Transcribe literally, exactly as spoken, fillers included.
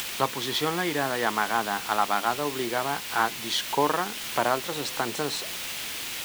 La posició enlairada i amagada a la vegada obligava a discórrer per altres estances